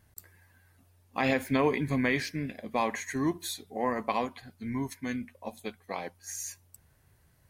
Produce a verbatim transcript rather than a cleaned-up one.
I have no information about troops or about the movement of the tribes.